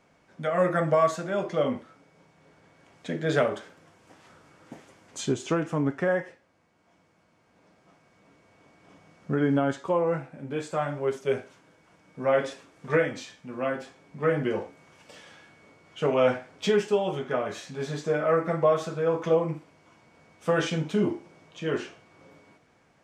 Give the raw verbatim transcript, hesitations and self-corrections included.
the Oregon Bastard Ale clone. Check this out. It's uh, straight from the keg. Really nice color, and this time with the right grains, the right grain bill. So uh, cheers to all of you guys. This is the Oregon Bastard Ale clone version two. Cheers.